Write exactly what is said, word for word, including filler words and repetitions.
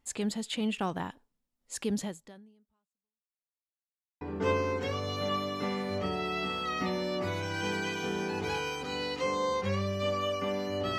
Skims has changed all that. Skims has done the